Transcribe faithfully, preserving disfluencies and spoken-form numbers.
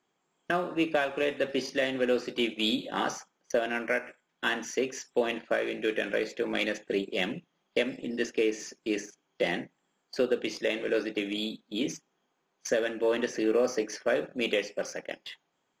Now we calculate the pitch line velocity V as seven hundred six point five into ten raised to minus three m. M in this case is ten. So the pitch line velocity V is seven point zero six five meters per second.